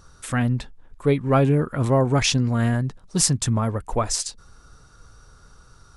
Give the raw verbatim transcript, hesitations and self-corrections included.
Friend, great writer of our Russian land, listen to my request.